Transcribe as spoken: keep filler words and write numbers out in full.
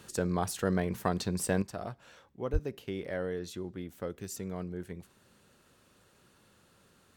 must remain front and center. What are the key areas you'll be focusing on moving forward?